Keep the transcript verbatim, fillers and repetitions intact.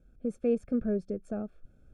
His face composed itself.